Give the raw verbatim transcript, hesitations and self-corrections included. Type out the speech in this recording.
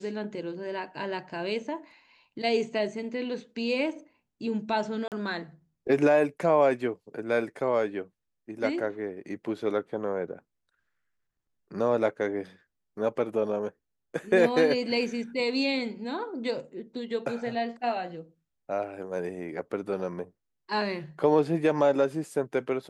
delanteros de la- a la cabeza, la distancia entre los pies y un paso normal. Es la del caballo, es la del caballo. Y la ¿Sí? cagué y puso la que no era. No, la cagué. No, perdóname. No, le, le hiciste bien, ¿no? Yo, tú, yo puse la del caballo. Ay, marica, perdóname. A ver, ¿Cómo se llama el asistente personal